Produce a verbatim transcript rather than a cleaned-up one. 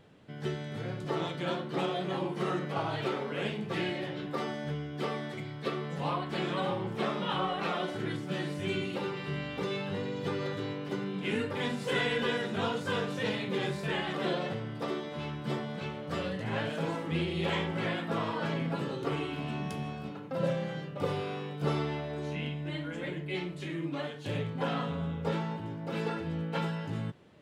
Grandpa got run over by a reindeer, walking home from our house Christmas Eve. You can say there's no such thing as Santa, but as for me and Grandma, I believe she'd been drinking too much eggnog.